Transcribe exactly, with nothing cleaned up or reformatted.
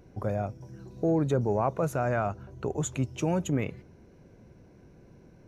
गया और जब वापस आया तो उसकी चोंच में